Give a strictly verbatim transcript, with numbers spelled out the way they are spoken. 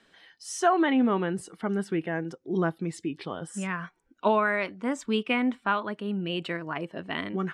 So many moments from this weekend left me speechless. Yeah. Or this weekend felt like a major life event. one